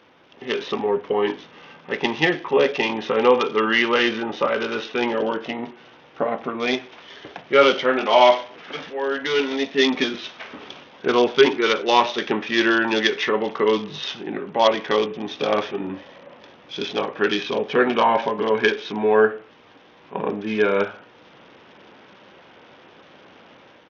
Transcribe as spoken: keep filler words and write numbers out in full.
hit some more points. I can hear clicking, so I know that the relays inside of this thing are working properly. You got to turn it off before doing anything, because it'll think that it lost a computer and you'll get trouble codes, you know, body codes and stuff, and it's just not pretty. So I'll turn it off. I'll go hit some more on the uh,